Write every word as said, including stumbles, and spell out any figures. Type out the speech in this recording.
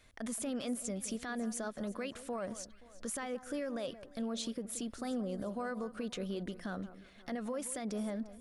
At the same instant, he found himself in a great forest, beside a clear lake, in which he could see plainly the horrible creature he had become, and a voice said to him,